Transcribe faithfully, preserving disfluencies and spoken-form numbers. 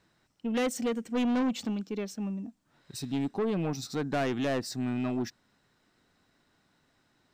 Является ли это твоим научным интересом именно? Средневековье, можно сказать, да, является моим научным